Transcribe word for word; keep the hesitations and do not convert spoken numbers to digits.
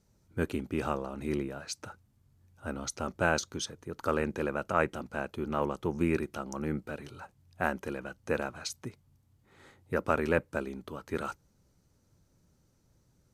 Mökin pihalla on hiljaista. Ainoastaan pääskyset, jotka lentelevät aitan päätyyn naulatun viiritangon ympärillä, ääntelevät terävästi. Ja pari leppälintua tirahtaa.